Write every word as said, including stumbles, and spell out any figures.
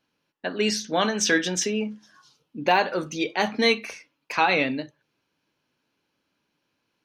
at least one insurgency, that of the ethnic Kayan.